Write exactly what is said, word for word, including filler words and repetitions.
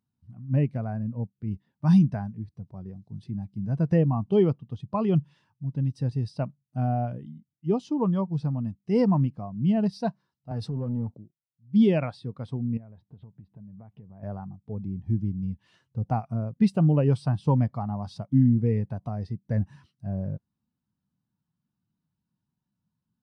meikäläinen oppii vähintään yhtä paljon kuin sinäkin. Tätä teemaa on toivottu tosi paljon, mutta itse asiassa, ää, jos sulla on joku semmoinen teema, mikä on mielessä, tai sulla on joku vieras, joka sun mielestä sopisi tänne Väkevä elämä -podiin hyvin, niin tota, ää, pistä mulle jossain somekanavassa Y V:tä tai sitten ää,